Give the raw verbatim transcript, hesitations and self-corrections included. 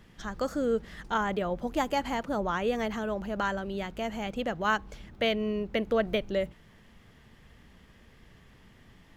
ค่ะก็คือเดี๋ยวพกยาแก้แพ้เผื่อไว้ยังไงทางโรงพยาบาลเรามียาแก้แพ้ที่แบบว่าเป็นเป็นตัวเด็ดเลย